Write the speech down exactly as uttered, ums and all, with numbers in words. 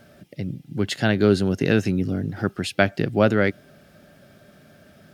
and which kind of goes in with the other thing you learn, her perspective, whether I